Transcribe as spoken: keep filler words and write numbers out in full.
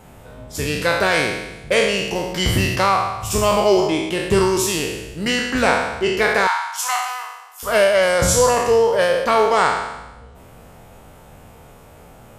Serikatai eni kokivika sunamrodi keterusi mibla ikata suratu suratu Taubah